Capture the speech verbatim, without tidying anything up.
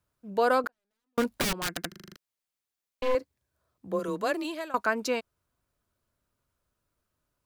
बरो म्हूण तोमाटाचेर. बरोबर न्ही हें लोकांचें.